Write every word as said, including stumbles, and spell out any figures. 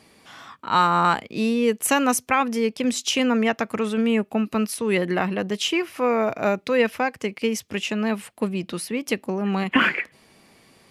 А, і це насправді якимсь чином, я так розумію, компенсує для глядачів той ефект, який спричинив ковід у світі, коли ми... Так.